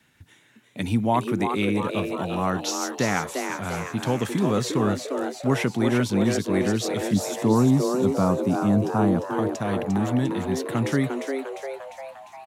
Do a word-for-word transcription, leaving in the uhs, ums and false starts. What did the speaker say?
And he walked with the aid of a large staff. Uh, he told a few of us who are worship leaders and music leaders a few stories about the anti-apartheid movement in his country.